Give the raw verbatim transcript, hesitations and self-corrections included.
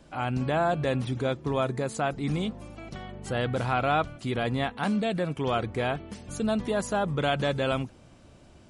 Anda dan juga keluarga saat ini? Saya berharap kiranya Anda dan keluarga senantiasa berada dalam